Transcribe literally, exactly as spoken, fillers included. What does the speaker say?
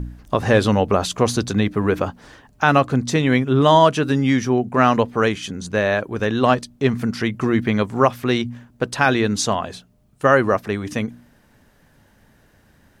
of Kherson Oblast across the Dnieper River and are continuing larger than usual ground operations there with a light infantry grouping of roughly battalion size. Very roughly, we think